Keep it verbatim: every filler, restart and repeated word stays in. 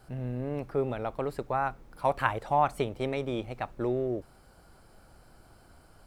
อืมคือเหมือนเราก็รู้สึกว่าเขาถ่ายทอดสิ่งที่ไม่ดีให้กับลูก